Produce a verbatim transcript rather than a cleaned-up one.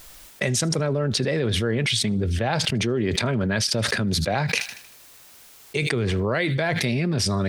And something I learned today that was very interesting, the vast majority of the time when that stuff comes back, it goes right back to Amazon